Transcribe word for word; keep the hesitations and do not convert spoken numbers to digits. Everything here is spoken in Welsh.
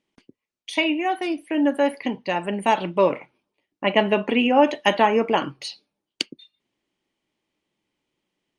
Treuliodd ei flynyddoedd cyntaf yn farbwr, mae ganddo briod a dau o blant.